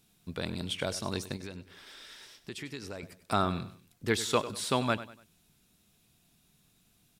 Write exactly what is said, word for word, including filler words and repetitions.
and stress and all these things. And the truth is, like, um, there's so so much